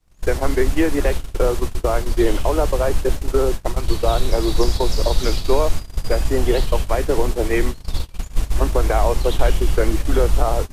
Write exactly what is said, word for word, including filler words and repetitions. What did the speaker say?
Dann haben wir hier direkt äh, sozusagen den Aula-Bereich der Schule, kann man so sagen, also so einen großen offenen Floor. Da stehen direkt auch weitere Unternehmen und von da aus verteilt sich dann die Schülerzahl